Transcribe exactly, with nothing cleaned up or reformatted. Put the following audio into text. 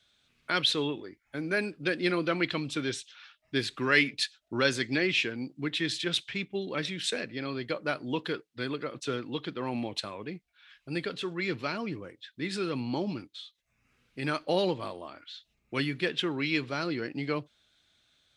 Absolutely. And then that, you know, then we come to this this great resignation, which is just people, as you said, you know, they got that look at, they look at to look at their own mortality, and they got to reevaluate. These are the moments in our, all of our lives where you get to reevaluate and you go,